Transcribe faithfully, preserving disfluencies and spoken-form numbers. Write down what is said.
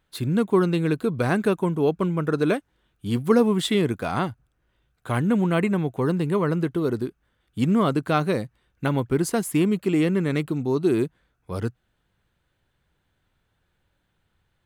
சின்ன குழந்தைங்களுக்கு bank account open பண்றதுல இவ்வளவு விஷயம் இருக்கா? கண்ணு முன்னாடி நம்ம குழந்தைங்க வளர்ந்துட்டு வருது, இன்னும் அதுக்காக நம்ம பெருசா சேமிக்கலையேன்னு நினைக்கும் போது வருத்தமா